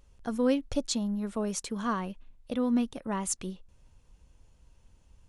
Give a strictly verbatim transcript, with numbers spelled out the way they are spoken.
Avoid pitching your voice too high, it will make it raspy.